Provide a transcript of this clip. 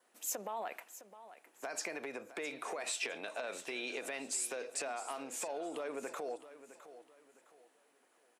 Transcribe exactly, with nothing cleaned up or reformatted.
Symbolic. Symbolic. That's going to be the big question of the events that uh, unfold over the course.